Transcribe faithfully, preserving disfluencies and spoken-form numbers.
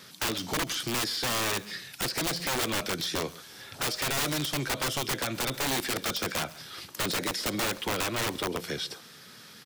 els grups més, eh, els que més criden l'atenció, els que realment són capaços de cantar-te i fer-te aixecar. Doncs aquests també actuaran a l'Oktoberfest.